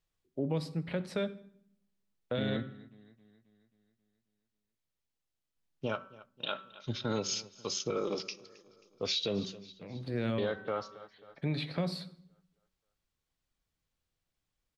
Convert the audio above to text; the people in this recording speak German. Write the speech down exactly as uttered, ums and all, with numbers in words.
obersten Plätze. Ähm, Mhm. Ja, ja, das, das, äh, das, das stimmt. Ja, Der krass. finde ich krass.